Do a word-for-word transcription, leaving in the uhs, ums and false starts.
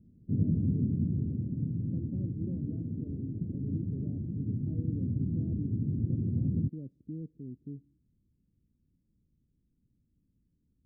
Sometimes we don't rest when we, when we need to rest. We get tired and, and crabby. That can happen to us spiritually too.